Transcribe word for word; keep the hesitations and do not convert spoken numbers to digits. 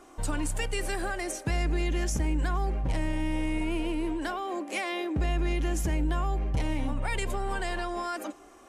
twenties, fifties, and hundreds, baby, this ain't no game, no game, baby, this ain't no game. I'm ready for one of the ones.